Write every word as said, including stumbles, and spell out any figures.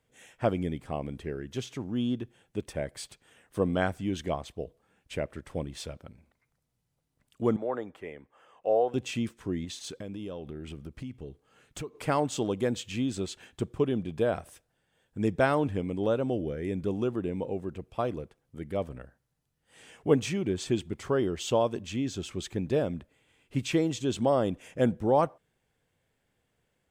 having any commentary, just to read the text from Matthew's Gospel, chapter twenty-seven. When morning came, all the chief priests and the elders of the people took counsel against Jesus to put him to death. And they bound him and led him away and delivered him over to Pilate, the governor. When Judas, his betrayer, saw that Jesus was condemned, he changed his mind and brought